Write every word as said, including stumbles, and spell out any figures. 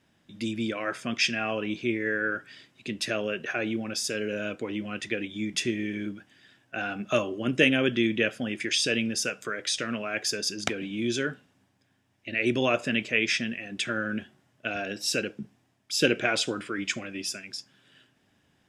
D V R functionality here. You can tell it how you want to set it up, whether you want it to go to YouTube. Um, oh, one thing I would do definitely if you're setting this up for external access is go to User, enable authentication, and turn uh, set a set a password for each one of these things.